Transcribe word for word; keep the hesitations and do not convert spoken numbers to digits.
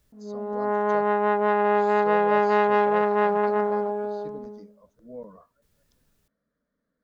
Someone to talk so as to talk about thinking about the possibility of war.